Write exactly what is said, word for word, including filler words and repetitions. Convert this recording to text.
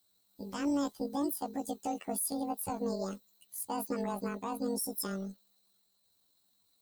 Данная тенденция будет только усиливаться в мире, связанном разнообразными сетями.